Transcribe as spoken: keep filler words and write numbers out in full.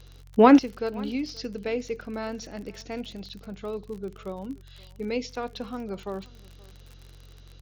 Once you've gotten used to the basic commands and extensions to control Google Chrome, you may start to hunger for a